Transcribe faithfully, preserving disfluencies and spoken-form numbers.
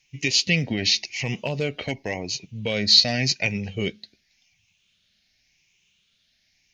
Distinguished from other cobras by size and hood.